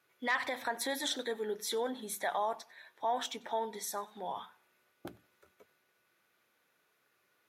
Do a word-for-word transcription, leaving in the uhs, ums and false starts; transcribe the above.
Nach der Französischen Revolution hieß der Ort Branche du Pont de Saint-Maur.